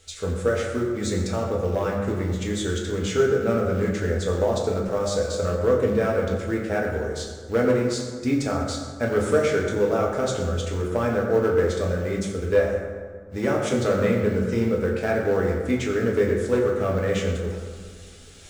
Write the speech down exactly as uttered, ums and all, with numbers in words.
from fresh fruit using top-of-the-line Kuvings juicers to ensure that none of the nutrients are lost in the process and are broken down into three categories: remedies, detox, and refresher, to allow customers to refine their order based on their needs for the day. The options are named in the theme of their category and feature innovative flavor combinations with